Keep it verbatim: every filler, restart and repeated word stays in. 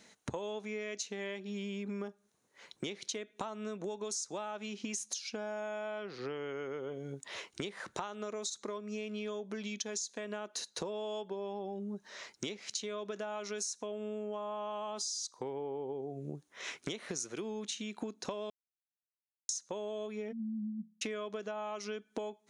Powiecie im, niech Cię Pan błogosławi i strzeże. Niech Pan rozpromieni oblicze swe nad Tobą. Niech Cię obdarzy swą łaską. Niech zwróci ku Tobie swoje, Cię obdarzy pokojem.